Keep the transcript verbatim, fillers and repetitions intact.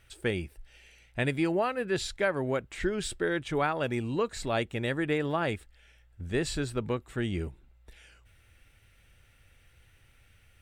faith. And if you want to discover what true spirituality looks like in everyday life, this is the book for you.